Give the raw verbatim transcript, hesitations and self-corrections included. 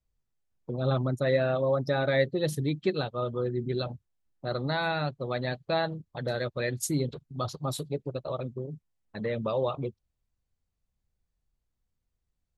Pengalaman saya wawancara itu ya sedikit lah kalau boleh dibilang. Karena kebanyakan ada referensi untuk masuk-masuk gitu kata orang tuh. Ada yang bawa gitu.